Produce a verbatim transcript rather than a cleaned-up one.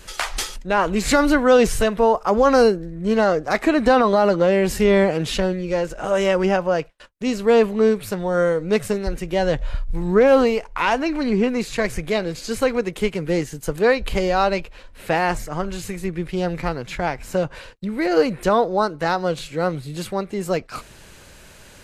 Now, these drums are really simple. I want to, you know, I could have done a lot of layers here and shown you guys, oh yeah, we have like these rave loops and we're mixing them together. Really, I think when you hear these tracks again, it's just like with the kick and bass. It's a very chaotic, fast, one hundred sixty B P M kind of track. So you really don't want that much drums. You just want these like